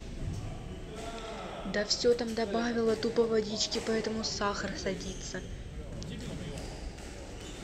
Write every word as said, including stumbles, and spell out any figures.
Да все там добавила тупо водички, поэтому сахар садится.